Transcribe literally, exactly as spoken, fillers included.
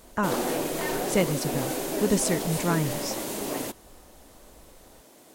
Ah, said Isabel, with a certain dryness.